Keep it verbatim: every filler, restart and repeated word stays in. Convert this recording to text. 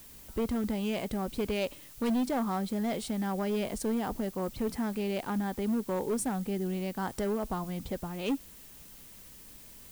ပေထုံထန်ရဲ့အတော်ဖြစ်တဲ့ဝန်ကြီးချုပ်ဟောင်းရင်လက်ရှင်နာဝဲရဲ့အစိုးရအဖွဲ့ကိုဖြုတ်ချခဲ့တဲ့အာဏာသိမ်းမှုကိုဦးဆောင်ခဲ့သူတွေကတအုပ်အပါဝင်ဖြစ်ပါတယ်